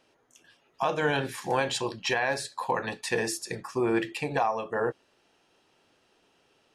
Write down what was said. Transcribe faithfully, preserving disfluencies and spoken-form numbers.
Other influential jazz cornetists include King Oliver.